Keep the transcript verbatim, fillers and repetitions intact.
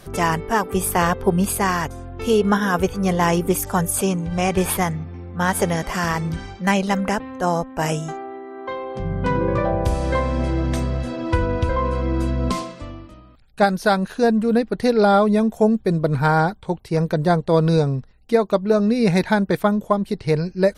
อาจารย์ภาควิชาภูมิศาสตร์ที่มหาวิทยาลัยวิสคอนซินแมดิสันมาเสนอทานในลำดับต่อไปการสร้างเขื่อนอยู่ในประเทศลาวยังคงเป็นปัญหาถกเถียงกันอย่างต่อเนื่องเกี่ยวกับเรื่องนี้ให้ท่านไปฟังความคิดเห็นและ